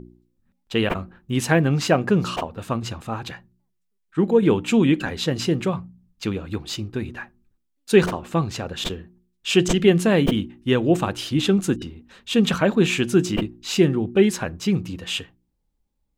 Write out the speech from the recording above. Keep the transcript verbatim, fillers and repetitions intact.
这样你才能向更好的方向发展。如果有助于改善现状，就要用心对待。最好放下的事，是即便在意也无法提升自己，甚至还会使自己陷入悲惨境地的事。